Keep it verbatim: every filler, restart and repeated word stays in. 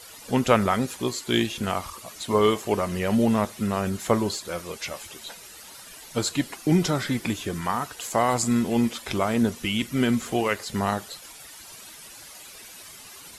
und dann langfristig nach zwölf oder mehr Monaten einen Verlust erwirtschaftet. Es gibt unterschiedliche Marktphasen und kleine Beben im Forex-Markt.